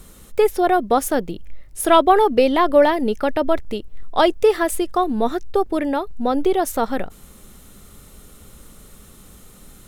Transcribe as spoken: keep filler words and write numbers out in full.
ଗୁପ୍ତେଶ୍ୱର ବସଦି ଶ୍ରବଣବେଲାଗୋଳା ନିକଟବର୍ତ୍ତୀ ଐତିହାସିକ ମହତ୍ତ୍ୱପୂର୍ଣ୍ଣ ମନ୍ଦିର ସହର ।